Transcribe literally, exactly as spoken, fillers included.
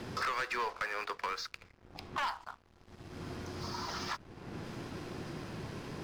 Sprowadziło panią do Polski. Prawda.